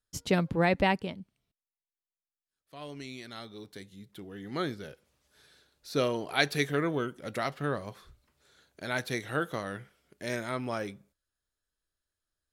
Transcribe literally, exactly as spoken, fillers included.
Just jump right back in. Follow me and I'll go take you to where your money's at. So I take her to work. I dropped her off and I take her car and I'm like,